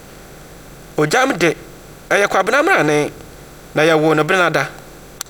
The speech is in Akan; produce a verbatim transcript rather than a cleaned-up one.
Ogyam de ɛyɛ kwabena mrane na yɛwo no Brenada.